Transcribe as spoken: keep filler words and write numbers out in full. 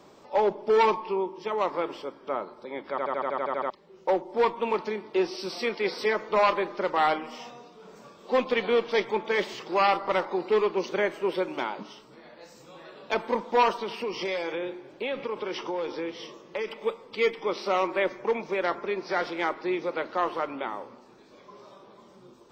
Ao ponto, já lá vamos, senhor Deputado, tenha calma. Ao ponto número sessenta e sete da Ordem de Trabalhos, contributos em contexto escolar para a cultura dos direitos dos animais. A proposta sugere, entre outras coisas, que a educação deve promover a aprendizagem ativa da causa animal.